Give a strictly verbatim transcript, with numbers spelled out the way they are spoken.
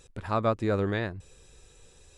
But how about the other man?